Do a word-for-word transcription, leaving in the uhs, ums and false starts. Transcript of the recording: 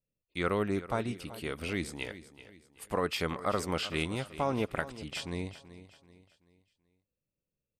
и роли политики в жизни. Впрочем, размышления вполне практичные